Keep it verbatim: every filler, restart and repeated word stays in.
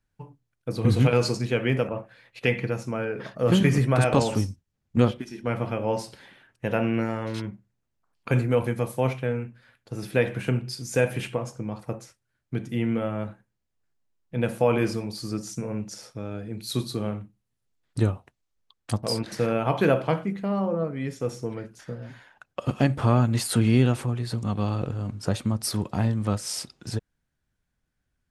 Also Mhm. höchstwahrscheinlich hast du es nicht erwähnt, aber ich denke das mal, also Ja, schließe ja, ich mal das passt für heraus. ihn. Ja. Schließe ich mal einfach heraus. Ja, dann ähm, könnte ich mir auf jeden Fall vorstellen, dass es vielleicht bestimmt sehr viel Spaß gemacht hat, mit ihm äh, in der Vorlesung zu sitzen und äh, ihm zuzuhören. Ja, hat's. Und äh, habt ihr da Praktika oder wie ist das so mit? Äh, Äh, Ein paar, nicht zu jeder Vorlesung, aber ähm, sag ich mal, zu allem, was